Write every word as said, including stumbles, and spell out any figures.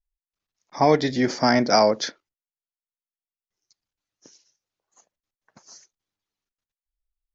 How did you find out?